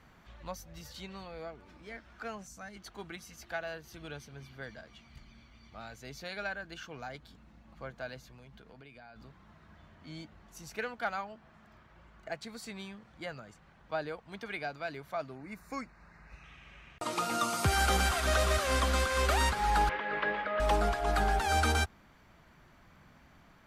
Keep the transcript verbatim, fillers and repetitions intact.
Nosso destino ia cansar e descobrir se esse cara é segurança mesmo de verdade. Mas é isso aí, galera. Deixa o like, fortalece muito. Obrigado. E se inscreva no canal, ativa o sininho e é nóis. Valeu, muito obrigado, valeu, falou e fui!